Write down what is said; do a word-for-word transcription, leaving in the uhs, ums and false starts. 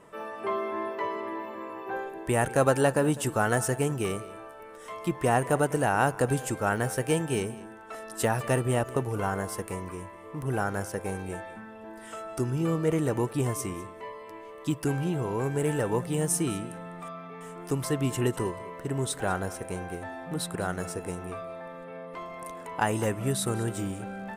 प्यार का बदला कभी चुका ना सकेंगे, कि प्यार का बदला कभी चुका ना सकेंगे, चाह कर भी आपको भुला ना सकेंगे, भुला ना सकेंगे। तुम ही हो मेरे लबों की हंसी, कि तुम ही हो मेरे लबों की हंसी, तुमसे बिछड़े तो फिर मुस्कुरा ना सकेंगे, मुस्कुरा ना सकेंगे। I love you Sonu ji,